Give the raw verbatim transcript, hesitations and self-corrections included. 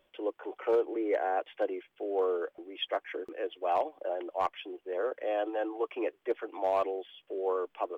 to look concurrently at studies for restructure as well and options there, and then looking at different models for public